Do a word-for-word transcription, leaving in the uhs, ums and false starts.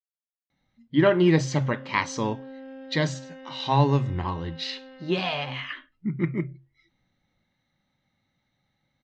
You don't need a separate castle, just a hall of knowledge. Yeah!